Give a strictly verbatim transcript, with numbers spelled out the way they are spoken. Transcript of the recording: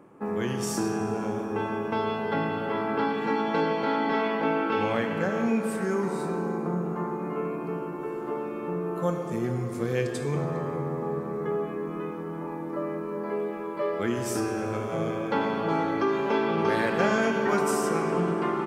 Bây giờ ngoài cánh phiêu du, con tìm về chốn. Bây giờ